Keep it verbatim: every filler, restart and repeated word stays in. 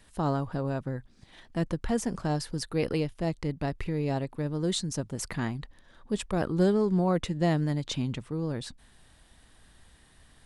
follow, however, that the peasant class was greatly affected by periodic revolutions of this kind, which brought little more to them than a change of rulers.